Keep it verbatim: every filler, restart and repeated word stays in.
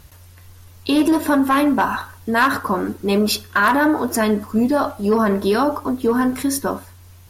Edle von Weinbach Nachkommen, nämlich Adam und seine Brüder Johann Georg und Johann Christoph.